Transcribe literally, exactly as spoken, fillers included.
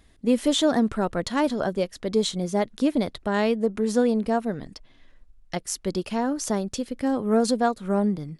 The official and proper title of the expedition is that given it by the Brazilian government, Expedição Científica Roosevelt Rondon.